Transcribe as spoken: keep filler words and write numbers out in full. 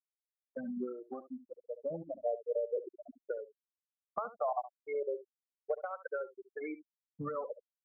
and we're working to the moment as what I read. So first off is what DACA does is they drill